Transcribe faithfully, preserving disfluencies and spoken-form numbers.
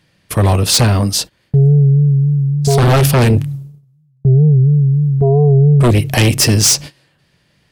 for a lot of sounds. So I find really eight is